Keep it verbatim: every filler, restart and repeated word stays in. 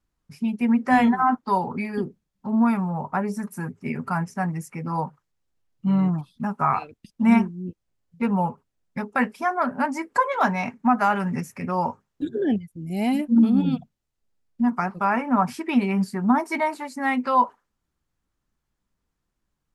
弾いてみたいうん。なという思いもありつつっていう感じなんですけど、うえー、ん、なんかうんうね、ん。でも、やっぱりピアノ、あ実家にはね、まだあるんですけど、そうなんですね。うん。うん、なんかやっぱああいうのは日々練習、毎日練習しないと